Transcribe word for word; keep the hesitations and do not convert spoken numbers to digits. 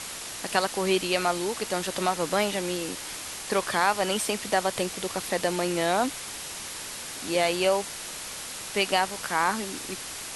aquela correria maluca, então já tomava banho, já me trocava, nem sempre dava tempo do café da manhã. E aí eu pegava o carro e